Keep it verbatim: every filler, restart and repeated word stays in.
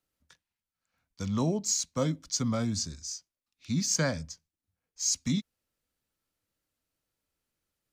The Lord spoke to Moses. He said, "Speak